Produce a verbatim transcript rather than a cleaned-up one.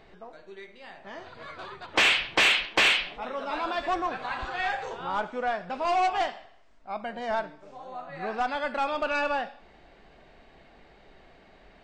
कल तू लेट नहीं आया? अरे रोजाना मैं खोलूं? मार क्यों रहा है? दफा वहां पे आप बैठे यार, रोजाना का ड्रामा बनाया हुआ है।